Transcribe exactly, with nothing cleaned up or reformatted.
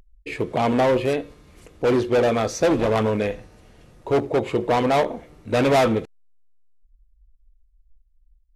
શુભકામનાઓ છે. પોલીસ બેડાના સૌ જવાનોને ખૂબ ખૂબ શુભકામનાઓ. ધન્યવાદ મિત્રો.